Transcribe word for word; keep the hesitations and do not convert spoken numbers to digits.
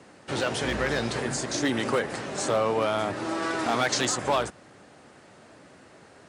It was absolutely brilliant. It's extremely quick, so uh, I'm actually surprised.